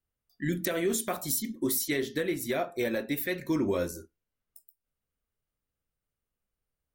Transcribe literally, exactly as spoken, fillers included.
Lucterios participe au siège d'Alésia et à la défaite gauloise.